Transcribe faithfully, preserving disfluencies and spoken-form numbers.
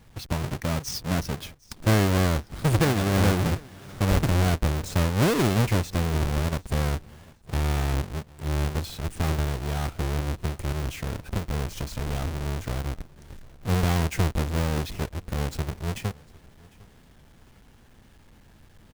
responded to God's message. Very well. Very well. What happened. So really interesting right up there. Uh, this, I found it at Yahoo. I think I'm not sure. I think it was just a Yahoo News write-up. And Donald Trump was always hit with the ancient.